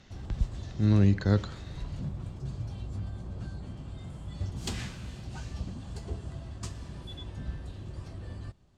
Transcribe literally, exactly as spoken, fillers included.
Ну и как?